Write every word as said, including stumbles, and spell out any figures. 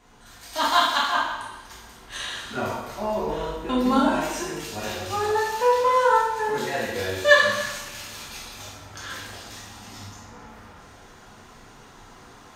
No. Oh, well, nice. Forget it, guys.